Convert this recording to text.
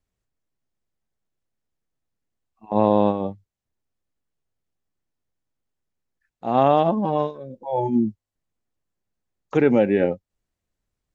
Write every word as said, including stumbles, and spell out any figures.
아, 아, 어, 그래 말이야.